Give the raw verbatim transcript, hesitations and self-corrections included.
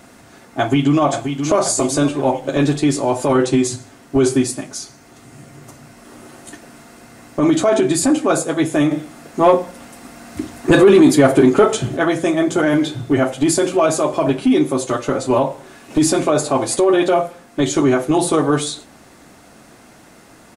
And we do not we do trust not, some central entities or authorities with these things. When we try to decentralize everything, well, that really means we have to encrypt everything end to end. We have to decentralize our public key infrastructure as well. Decentralize how we store data, make sure we have no servers,